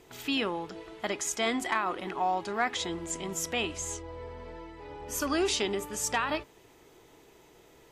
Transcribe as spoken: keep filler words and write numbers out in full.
field that extends out in all directions in space. The solution is the static